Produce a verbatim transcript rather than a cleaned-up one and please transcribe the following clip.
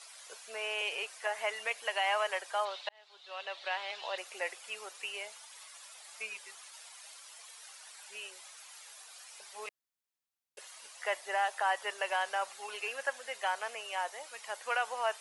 उसमें एक हेलमेट लगाया हुआ लड़का होता है, वो जॉन अब्राहम, और एक लड़की होती है। जी जी भूल कजरा काजल लगाना भूल गई, मतलब मुझे गाना नहीं याद है, बट थोड़ा बहुत